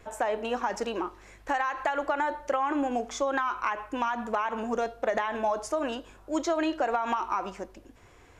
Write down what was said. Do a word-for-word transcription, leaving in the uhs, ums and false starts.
સાહેબની હાજરીમાં થરાદ તાલુકાના ત્રણ મુમુક્ષોના આત્મા દ્વાર મુહૂર્ત પ્રદાન મહોત્સવની ઉજવણી કરવામાં આવી હતી।